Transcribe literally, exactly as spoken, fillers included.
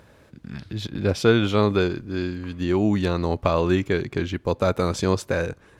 La seule genre de, de vidéo où ils en ont parlé que, que j'ai porté attention, c'était